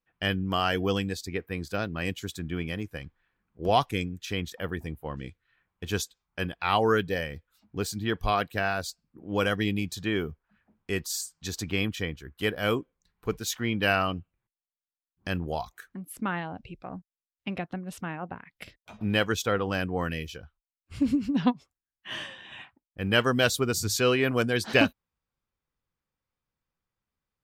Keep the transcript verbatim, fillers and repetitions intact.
and my willingness to get things done, my interest in doing anything. Walking changed everything for me. It's just an hour a day. Listen to your podcast, whatever you need to do. It's just a game changer. Get out, put the screen down, and walk. And smile at people and get them to smile back. Never start a land war in Asia. No. And never mess with a Sicilian when there's death.